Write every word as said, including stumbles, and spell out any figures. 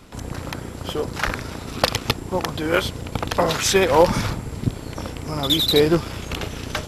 So what we'll do is I'll set off when I refpedal.